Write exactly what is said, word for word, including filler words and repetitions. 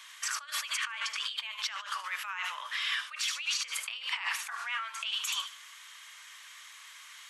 is closely tied to the evangelical revival, which reached its apex around eighteen